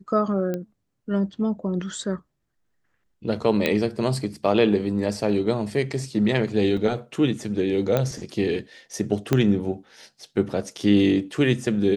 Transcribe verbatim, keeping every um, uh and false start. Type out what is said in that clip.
corps euh, lentement, quoi, en douceur. D'accord, mais exactement ce que tu parlais, le Vinyasa Yoga, en fait, qu'est-ce qui est bien avec le yoga, tous les types de yoga, c'est que c'est pour tous les niveaux. Tu peux pratiquer tous les types de